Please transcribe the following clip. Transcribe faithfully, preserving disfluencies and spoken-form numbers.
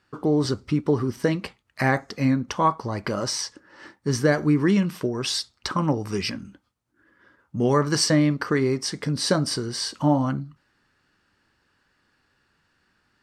circles of people who think, act, and talk like us is that we reinforce tunnel vision. More of the same creates a consensus on